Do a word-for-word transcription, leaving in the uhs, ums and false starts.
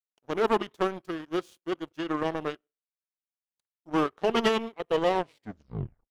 whenever we turn to this book of Deuteronomy, we're coming in at the last